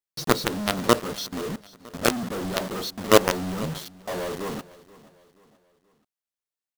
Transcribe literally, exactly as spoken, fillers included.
Aquesta següent repressió va impedir altres rebel·lions a la zona.